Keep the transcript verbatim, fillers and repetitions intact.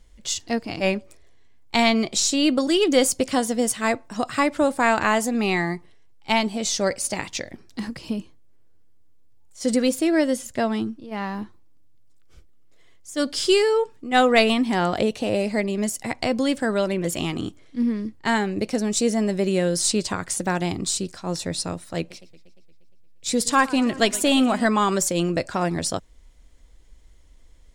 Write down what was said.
Okay. Okay. And she believed this because of his high high profile as a mayor and his short stature. Okay. So do we see where this is going? Yeah. So Q, No Ray and Hill, a k a her name is, I believe her real name is Annie. Mm-hmm. Um, because when she's in the videos, she talks about it and she calls herself like, she was talking, like saying what her mom was saying, but calling herself.